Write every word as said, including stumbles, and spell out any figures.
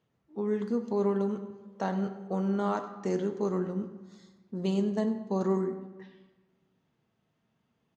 உள்கு பொருளும் தன் ஒன்னார் தெரு பொருளும் வேந்தன் பொருள்